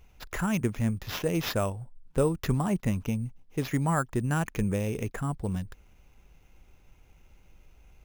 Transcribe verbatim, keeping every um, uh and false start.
Kind of him to say so, though to my thinking his remark did not convey a compliment.